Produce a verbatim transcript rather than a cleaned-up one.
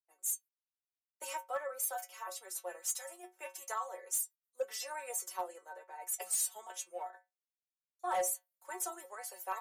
They have buttery soft cashmere sweaters starting at fifty dollars, luxurious Italian leather bags, and so much more. Plus, Quince only works with